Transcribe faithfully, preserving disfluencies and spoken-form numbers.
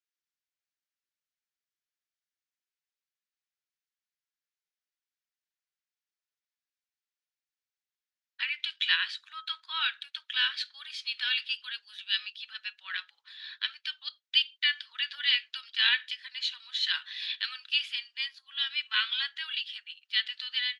আরে তুই ক্লাসগুলো তো কর, তুই তো ক্লাস করিসনি, তাহলে কি করে বুঝবি আমি কিভাবে পড়াবো? আমি তো প্রত্যেকটা ধরে ধরে একদম যার যেখানে সমস্যা, এমনকি সেন্টেন্স গুলো আমি বাংলাতেও লিখে দিই যাতে তোদের আর